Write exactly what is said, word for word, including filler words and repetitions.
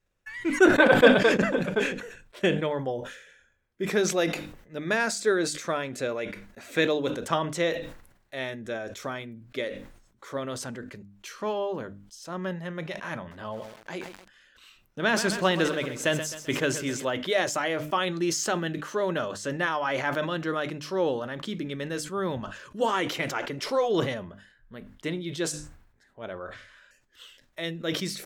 than normal. Because, like, the master is trying to, like, fiddle with the tomtit and uh, try and get Kronos under control or summon him again. I don't know. I The master's plan doesn't make any sense because he's like, yes, I have finally summoned Kronos and now I have him under my control and I'm keeping him in this room. Why can't I control him? I'm like, didn't you just... Whatever. And, like, he's